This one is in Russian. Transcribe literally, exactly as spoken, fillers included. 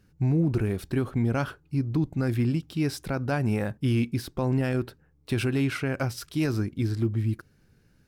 Мудрые в трех мирах идут на великие страдания и исполняют тяжелейшие аскезы из любви.